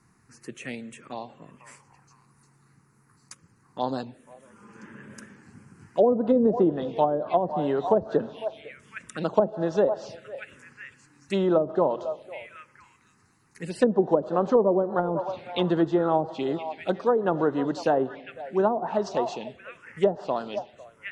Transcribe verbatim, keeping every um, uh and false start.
to change our hearts. Amen. I want to begin this evening by asking you a question. And the question is this: do you love God? It's a simple question. I'm sure if I went round individually and asked you, a great number of you would say, without hesitation, yes, Simon,